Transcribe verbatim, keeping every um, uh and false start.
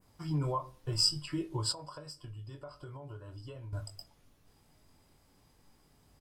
Louvinois est situé au centre-est du département de la Vienne.